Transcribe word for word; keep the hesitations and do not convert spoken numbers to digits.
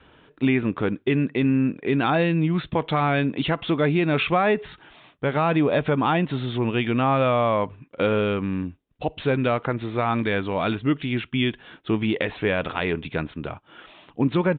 lesen können. In, in, in allen Newsportalen. Ich habe sogar hier in der Schweiz bei Radio F M eins, das ist so ein regionaler ähm, Popsender, kannst du sagen, der so alles Mögliche spielt, so wie S W R drei und die ganzen da. Und sogar